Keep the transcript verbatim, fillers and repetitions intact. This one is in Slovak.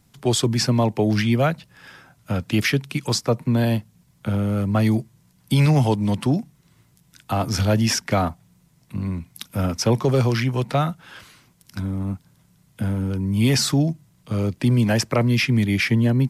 spôsob by sa mal používať. Tie všetky ostatné majú inú hodnotu a z hľadiska celkového života nie sú tými najsprávnejšími riešeniami,